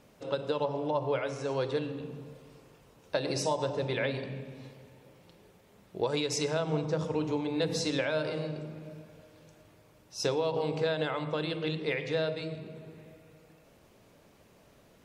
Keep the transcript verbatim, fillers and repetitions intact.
قدرها الله عز وجل الإصابة بالعين، وهي سهام تخرج من نفس العائن، سواء كان عن طريق الإعجاب